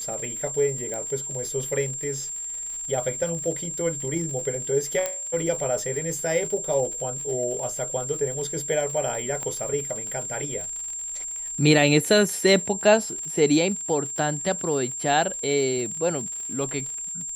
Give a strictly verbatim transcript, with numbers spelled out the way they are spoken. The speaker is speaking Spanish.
Costa Rica pueden llegar pues como estos frentes y afectan un poquito el turismo, pero entonces ¿qué habría para hacer en esta época o, cuando, o hasta cuándo tenemos que esperar para ir a Costa Rica? Me encantaría. Mira, en estas épocas sería importante aprovechar, eh, bueno, lo que